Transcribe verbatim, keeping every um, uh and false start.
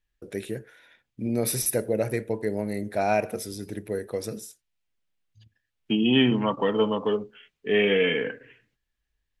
estrategia. No sé si te acuerdas de Pokémon en cartas o ese tipo de cosas. Sí, me acuerdo, me acuerdo. Eh,